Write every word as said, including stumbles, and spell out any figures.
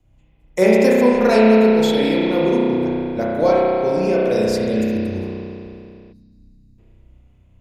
Este fue un reino que poseía una brújula, la cual podía predecir el futuro.